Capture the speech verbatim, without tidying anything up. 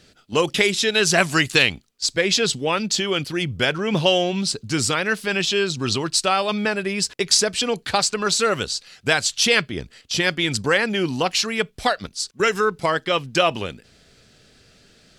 Location is everything. Spacious one, two, and three bedroom homes, designer finishes, resort-style amenities, exceptional customer service. That's Champion. Champion's brand new luxury apartments. River Park of Dublin.